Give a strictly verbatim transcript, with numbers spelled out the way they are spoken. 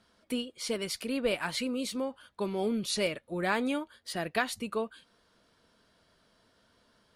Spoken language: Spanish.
Ti se describe a sí mismo como un ser huraño, sarcástico